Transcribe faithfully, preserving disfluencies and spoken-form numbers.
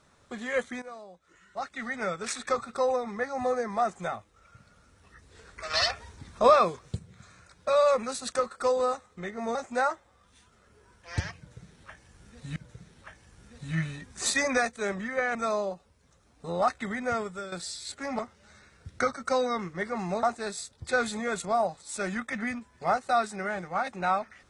With your you know, lucky winner. This is Coca-Cola Mega Million Month now. Hello. Hello. Um, this is Coca-Cola Mega Month now. You, you seen that um, you are the lucky winner of the Springbok. Coca-Cola Mega Month has chosen you as well, so you could win one thousand rand right now